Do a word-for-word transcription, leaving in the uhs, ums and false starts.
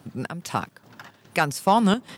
am Tag. Ganz vorne